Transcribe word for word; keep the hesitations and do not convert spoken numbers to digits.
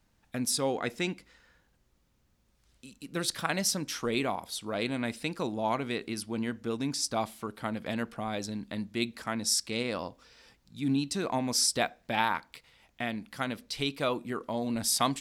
And so I think there's kind of some trade-offs, right? And I think a lot of it is when you're building stuff for kind of enterprise and, and big kind of scale, you need to almost step back and kind of take out your own assumptions